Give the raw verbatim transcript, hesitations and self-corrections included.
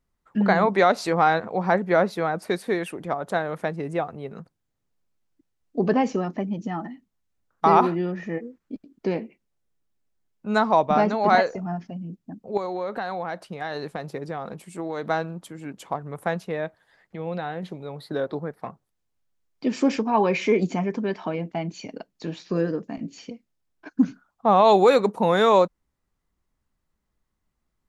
我感觉我嗯，比较喜欢，我还是比较喜欢脆脆的薯条蘸着番茄酱。你呢？我不太喜欢番茄酱哎，所以我啊，就是对，那好吧，不太不太那我还喜欢番茄酱。我我感觉我还挺爱番茄酱的，就是我一般就是炒什么番茄牛油腩什么东西的都会放。就说实话，我是以前是特别讨厌番茄的，就是所有的番茄。哦，我有个朋友